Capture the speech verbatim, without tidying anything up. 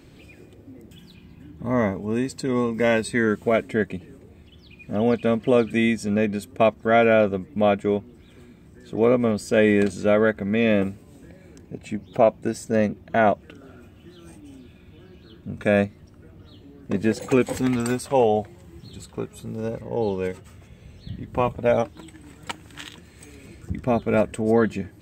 Alright, well these two little guys here are quite tricky. I went to unplug these and they just popped right out of the module. So what I'm going to say is, is I recommend that you pop this thing out. Okay, it just clips into this hole. It just clips into that hole there. You pop it out. You pop it out towards you.